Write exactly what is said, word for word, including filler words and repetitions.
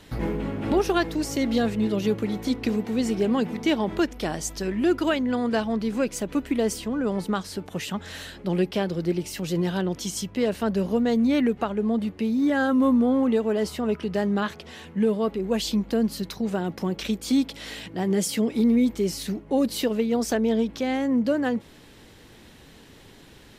Bonjour à tous et bienvenue dans Géopolitique, que vous pouvez également écouter en podcast. Le Groenland a rendez-vous avec sa population le onze mars prochain dans le cadre d'élections générales anticipées afin de remanier le Parlement du pays à un moment où les relations avec le Danemark, l'Europe et Washington se trouvent à un point critique. La nation inuit est sous haute surveillance américaine. Donald